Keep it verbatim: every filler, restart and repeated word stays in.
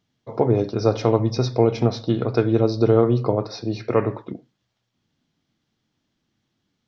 Odpověď začalo více společností otevírat zdrojový kód svých produktů.